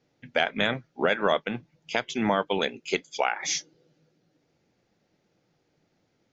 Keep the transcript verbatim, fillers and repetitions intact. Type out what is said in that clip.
Batman, Red Robin, Captain Marvel and Kid Flash.